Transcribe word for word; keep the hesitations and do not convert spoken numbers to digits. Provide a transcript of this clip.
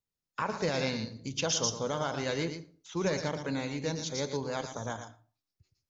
Artearen itsaso zoragarriari zure ekarpena egiten saiatu behar zara.